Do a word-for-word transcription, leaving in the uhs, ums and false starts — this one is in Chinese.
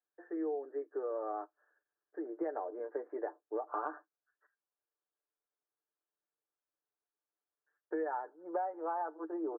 是用这个自己电脑进行分析的。我说啊，对呀、啊，一般情况下不是有